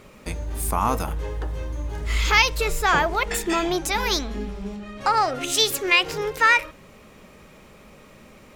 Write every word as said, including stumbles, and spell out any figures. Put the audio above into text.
father. Hi, Josiah. What's Mummy doing? Oh, she's making fun.